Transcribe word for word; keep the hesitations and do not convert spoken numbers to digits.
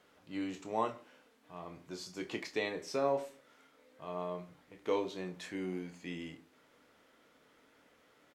used one. Um, this is the kickstand itself. Um, it goes into the